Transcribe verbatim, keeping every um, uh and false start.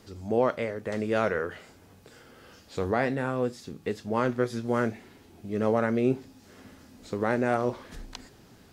more air than the other. So right now it's it's one versus one. You know what I mean? So right now